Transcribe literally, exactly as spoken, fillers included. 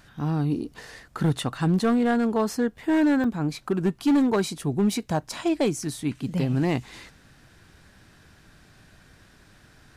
아, 그렇죠. 감정이라는 것을 표현하는 방식, 그리고 느끼는 것이 조금씩 다 차이가 있을 수 있기 네. 때문에